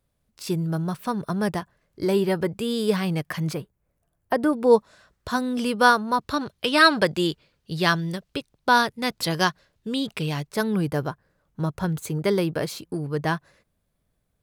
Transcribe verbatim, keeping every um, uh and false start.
ꯆꯤꯟꯕ ꯃꯐꯝ ꯑꯃꯗ ꯂꯩꯔꯕꯗꯤ ꯍꯥꯏꯅ ꯈꯟꯖꯩ, ꯑꯗꯨꯕꯨ ꯐꯪꯂꯤꯕ ꯃꯐꯝ ꯑꯌꯥꯝꯕꯗꯤ ꯌꯥꯝꯅ ꯄꯤꯛꯄ ꯅꯠꯇ꯭ꯔꯒ ꯃꯤ ꯀꯌꯥ ꯆꯪꯂꯣꯏꯗꯕ ꯃꯐꯝꯁꯤꯡꯗ ꯂꯩꯕ ꯑꯁꯤ ꯎꯕꯗ